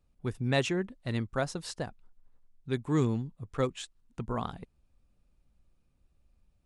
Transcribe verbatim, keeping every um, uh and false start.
With measured and impressive step, the groom approached the bride.